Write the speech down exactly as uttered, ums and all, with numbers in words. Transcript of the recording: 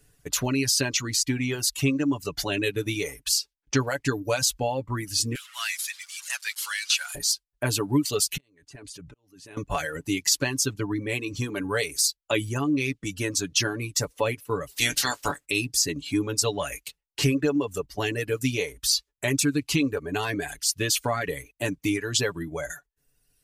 A twentieth Century Studios' Kingdom of the Planet of the Apes. Director Wes Ball breathes new life into the epic franchise as a ruthless king attempts to build his empire at the expense of the remaining human race. A young ape begins a journey to fight for a future for apes and humans alike. Kingdom of the Planet of the Apes. Enter the kingdom in IMAX this Friday and theaters everywhere.